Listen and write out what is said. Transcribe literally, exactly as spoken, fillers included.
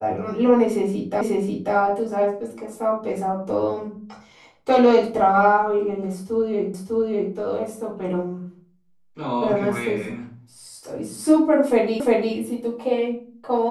lo, lo necesita, necesitaba, tú sabes pues que ha estado pesado todo, todo lo del trabajo y el estudio y estudio y todo esto, pero, No, pero qué no estoy, su- bueno. estoy súper feliz, feliz. ¿Y tú qué?